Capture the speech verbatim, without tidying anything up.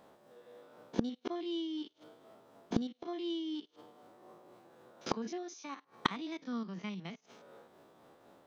ニポリー、ニポリー。ご乗車ありがとうございます。